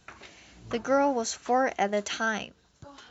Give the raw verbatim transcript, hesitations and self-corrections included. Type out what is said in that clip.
The girl was four at the time.